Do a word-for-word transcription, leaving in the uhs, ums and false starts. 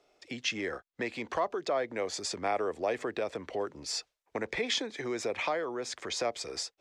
each year, making proper diagnosis a matter of life or death importance. When a patient who is at higher risk for sepsis,